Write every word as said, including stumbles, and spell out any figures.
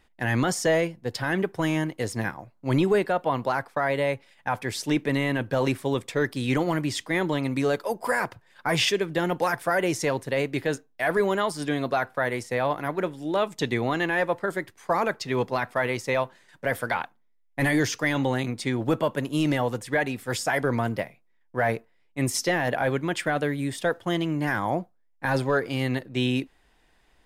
And I must say, the time to plan is now. When you wake up on Black Friday after sleeping in a belly full of turkey, you don't want to be scrambling and be like, oh crap, I should have done a Black Friday sale today because everyone else is doing a Black Friday sale and I would have loved to do one and I have a perfect product to do a Black Friday sale, but I forgot. And now you're scrambling to whip up an email that's ready for Cyber Monday, right? Instead, I would much rather you start planning now as we're in the